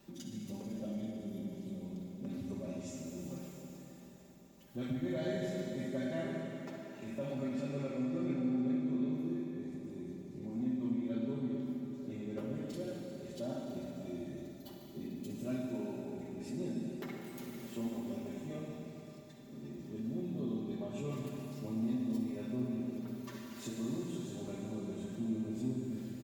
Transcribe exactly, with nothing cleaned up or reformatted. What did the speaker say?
y completamente de nuestro país, Uruguay. La primera es destacar que estamos realizando la reunión en un momento donde este, el movimiento migratorio en Iberoamérica está este, en, en franco crecimiento. Somos la región del mundo donde mayor movimiento migratorio se produce, según algunos de los estudios recientes